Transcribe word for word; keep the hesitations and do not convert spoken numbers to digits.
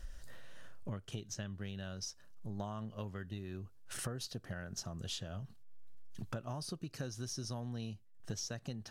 or Kate Zambrino's long overdue first appearance on the show, but also because this is only the second